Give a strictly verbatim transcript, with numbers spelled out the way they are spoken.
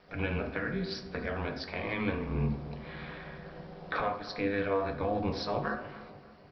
And in the thirties, the governments came and confiscated all the gold and silver.